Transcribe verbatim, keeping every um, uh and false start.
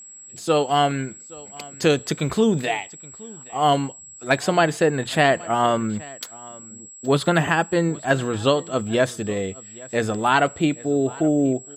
So um to to conclude that, um like somebody said in the chat, um what's gonna happen as a result of yesterday is a lot of people who